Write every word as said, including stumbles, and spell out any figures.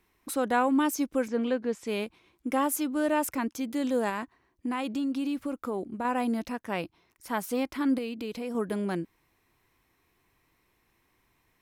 संसदआव मासिफोरजों लोगोसे गासिबो राजखान्थि दोलोआ नायदिंगिरिफोरखौ बारायनो थाखाय सासे थान्दै दैथायहरदोंमोन।